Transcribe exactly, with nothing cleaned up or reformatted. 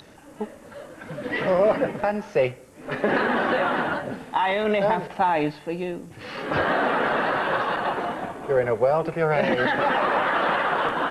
Oh, fancy. I only um, have thighs for you. You're in a world of your own.